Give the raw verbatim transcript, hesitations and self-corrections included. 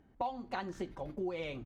ป้องกันสิทธิ์ของกูเอง